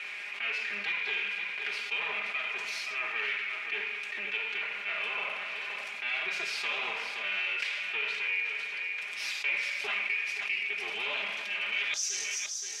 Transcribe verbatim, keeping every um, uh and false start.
as conductive, as flow. In fact, it's not a very good conductor at all. Uh, this is sold as first aid space blankets to keep people warm in emergency.